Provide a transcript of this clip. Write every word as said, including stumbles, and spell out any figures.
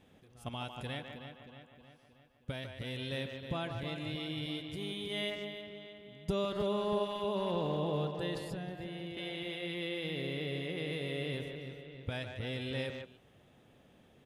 समाप्त करें। पहले पढ़ लीजिए दुरूद शरीफ, पहले